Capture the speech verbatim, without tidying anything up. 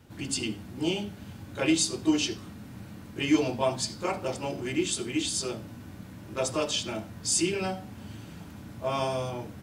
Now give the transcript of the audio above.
пяти дней количество точек приема банковских карт должно увеличиться, увеличиться достаточно сильно.